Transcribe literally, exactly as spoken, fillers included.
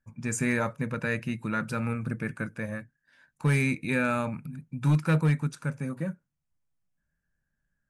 जैसे आपने बताया कि गुलाब जामुन प्रिपेयर करते हैं, कोई अ, दूध का कोई कुछ करते हो क्या?